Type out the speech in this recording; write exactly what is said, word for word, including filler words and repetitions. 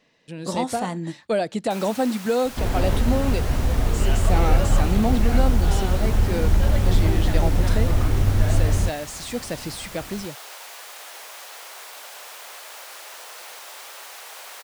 Je ne grand fan. Pas. Voilà, qui était un grand fan du blog, qui en parlait à tout le monde. C'est, c'est, un, c'est un immense bonhomme, donc c'est vrai que j'ai, je l'ai rencontré. Ça, ça, c'est sûr que ça fait super plaisir.